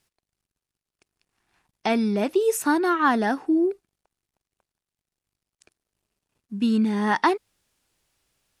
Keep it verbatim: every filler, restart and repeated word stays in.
الذي صنع له بناء